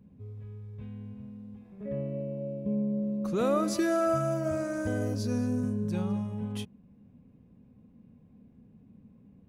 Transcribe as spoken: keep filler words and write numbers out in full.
Close your eyes and don't